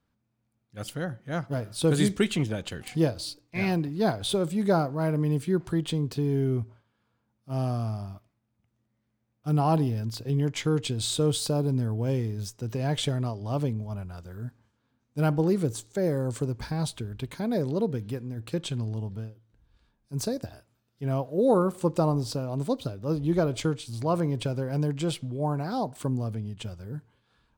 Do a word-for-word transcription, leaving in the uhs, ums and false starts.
That's fair. Yeah. Right. So because he's preaching to that church. Yes. Yeah. And yeah. So if you got, right, I mean, if you're preaching to uh, an audience and your church is so set in their ways that they actually are not loving one another, then I believe it's fair for the pastor to kind of a little bit get in their kitchen a little bit and say that, you know, or flip that on the side, on the flip side. You got a church that's loving each other and they're just worn out from loving each other.